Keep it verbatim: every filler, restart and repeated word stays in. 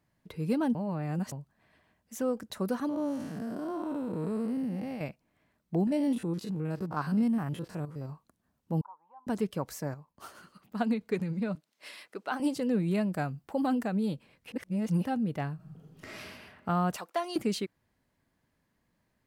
되게 많아요. 애 하나. 그래서 저도 한번 몸에는 좋을지 몰라도 마음에는 안 좋더라고요. 뭔가 위안받을 게 없어요. 빵을 끊으면 그 빵이 주는 위안감, 포만감이 굉장히 중요합니다. 어, 적당히 드시고